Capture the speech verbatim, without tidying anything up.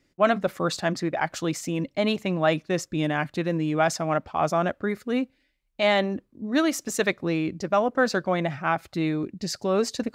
one of the first times we've actually seen anything like this be enacted in the U S. I want to pause on it briefly. And really specifically, developers are going to have to disclose to the